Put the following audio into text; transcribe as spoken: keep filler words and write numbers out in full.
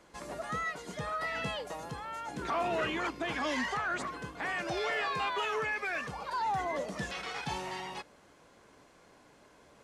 Call your thing home first and win the blue ribbon!